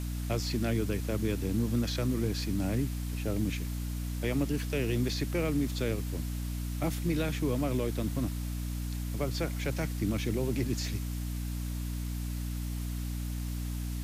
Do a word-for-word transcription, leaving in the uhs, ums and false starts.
אז סיני עוד הייתה בידינו, ונסענו לסיני, לשארם א-שייח. היה מדריך תיירים וסיפר על מבצע ירקון. אף מילה שהוא אמר לא הייתה נכונה. אבל שתקתי, מה שלא רגיל אצלי.